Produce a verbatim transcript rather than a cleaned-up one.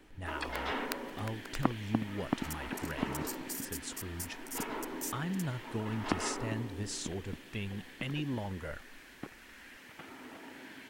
"Now, I'll tell you what, my friend," said Scrooge. "I'm not going to stand this sort of thing any longer."